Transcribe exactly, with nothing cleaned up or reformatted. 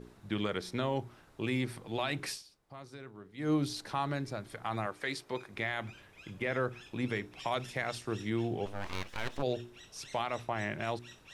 do let us know. Leave likes, positive reviews, comments on on our Facebook, Gab, Getter. Leave a podcast review over on Apple, Spotify, and else.